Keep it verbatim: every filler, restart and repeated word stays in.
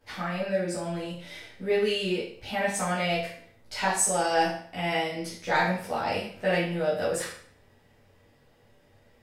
time, there was only really Panasonic, Tesla, and Dragonfly that I knew of that was